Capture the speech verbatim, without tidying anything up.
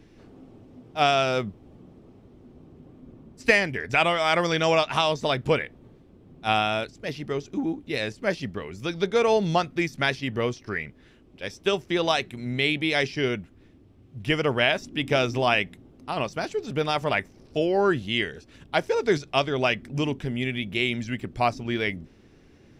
uh, standards. I don't, I don't really know what, how else to like put it. Uh, Smashy Bros. Ooh, yeah, Smashy Bros. The, the good old monthly Smashy Bros stream, which I still feel like maybe I should give it a rest because, like, I don't know, Smash Bros has been live for like four years. I feel like there's other like little community games we could possibly like